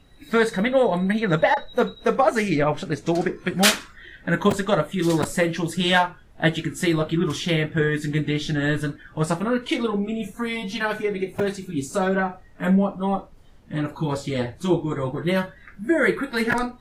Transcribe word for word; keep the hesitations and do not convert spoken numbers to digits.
first come in, oh, I'm hearing the bat, the, the buzzer here. I'll shut this door a bit, bit more. And of course, they've got a few little essentials here. As you can see, like your little shampoos and conditioners and all stuff. Another cute little mini fridge, you know, if you ever get thirsty for your soda and whatnot. And of course, yeah, it's all good, all good. Now, very quickly, Helen,